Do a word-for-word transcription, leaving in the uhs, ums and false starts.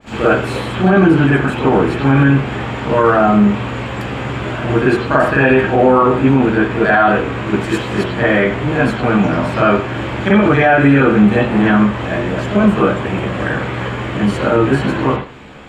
But women's a different story. Women, or um, with this prosthetic, or even with it, without it, with just this tag, he doesn't swim well. So came up with the idea of inventing him a swim foot that he could wear. And so this is what